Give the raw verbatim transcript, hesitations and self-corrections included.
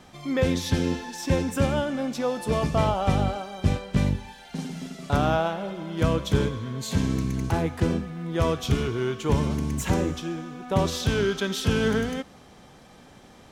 没事选择能就作罢，爱要珍惜，爱更要执着，才知道是真是